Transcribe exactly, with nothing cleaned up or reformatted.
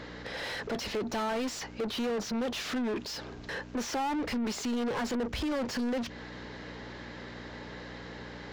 but if it dies, it yields much fruit. The psalm can be seen as an appeal to live